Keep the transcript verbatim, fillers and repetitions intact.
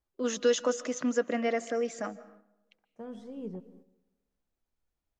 os dois conseguíssemos aprender essa lição. Tão giro.